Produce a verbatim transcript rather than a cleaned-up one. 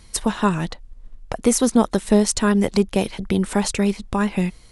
were hard, but this was not the first time that Lydgate had been frustrated by her.